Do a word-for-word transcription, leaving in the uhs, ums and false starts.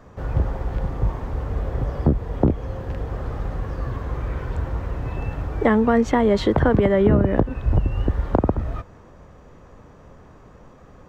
阳光下也是特别的诱人。